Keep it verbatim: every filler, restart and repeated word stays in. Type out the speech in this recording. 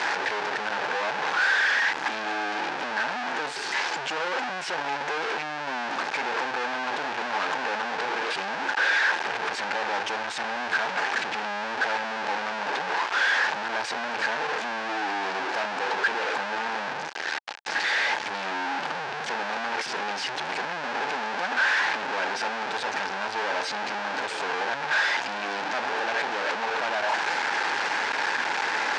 crédito que me han aprobado. Y, y nada, pues yo inicialmente mmm, quería comprar una moto, dije me voy a comprar una moto pequeña, porque pues en realidad yo no sé manejar, porque yo nunca he montado una moto, no la sé manejar y tampoco quería como tener una mala experiencia. Yo dije no, una pequeñita, igual esas motos alcanzan a llegar a cien kilómetros por hora y tampoco la quería como para